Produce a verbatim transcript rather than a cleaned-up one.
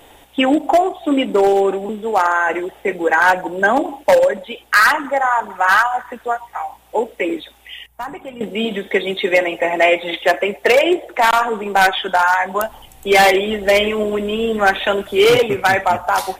que o consumidor, o usuário, o segurado não pode agravar a situação. Ou seja, sabe aqueles vídeos que a gente vê na internet de que já tem três carros embaixo d'água e aí vem um uninho achando que ele vai passar por